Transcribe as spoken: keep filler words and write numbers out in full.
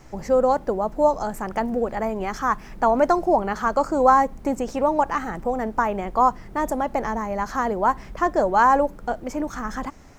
ผงชูรสหรือว่าพวกสารกันบูดอะไรอย่างเงี้ยค่ะแต่ว่าไม่ต้องห่วงนะคะก็คือว่าจริงๆคิดว่างดอาหารพวกนั้นไปเนี่ยก็น่าจะไม่เป็นอะไรแล้วค่ะหรือว่าถ้าเกิดว่าลูกเออไม่ใช่ลูกค้าค่ะ